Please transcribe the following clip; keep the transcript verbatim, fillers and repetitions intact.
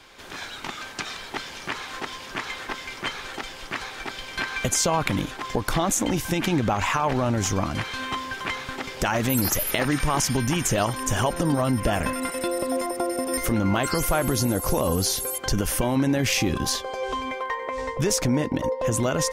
At Saucony, we're constantly thinking about how runners run, diving into every possible detail to help them run better. From the microfibers in their clothes to the foam in their shoes. This commitment has led us